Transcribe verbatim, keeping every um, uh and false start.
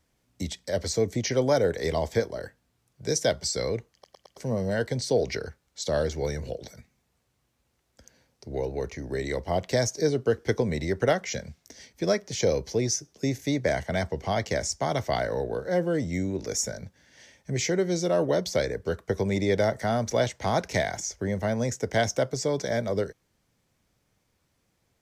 Each episode featured a letter to Adolf Hitler. This episode, From American Soldier, stars William Holden. The World War Two Radio Podcast is a Brick Pickle Media production. If you like the show, please leave feedback on Apple Podcasts, Spotify, or wherever you listen. And be sure to visit our website at brickpicklemedia.com slash podcasts, where you can find links to past episodes and other